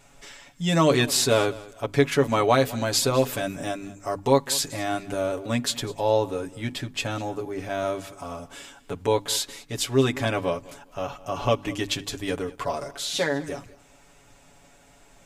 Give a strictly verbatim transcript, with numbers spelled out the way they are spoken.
You know, it's uh, a picture of my wife and myself and, and our books, and uh, links to all the YouTube channel that we have, uh, the books. It's really kind of a, a, a hub to get you to the other products. Sure. Yeah.